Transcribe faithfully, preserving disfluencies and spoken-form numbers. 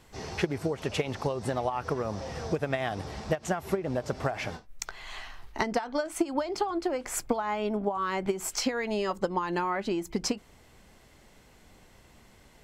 should be forced to change clothes in a locker room with a man. That's not freedom, that's oppression. And Douglas, he went on to explain why this tyranny of the minority is particularly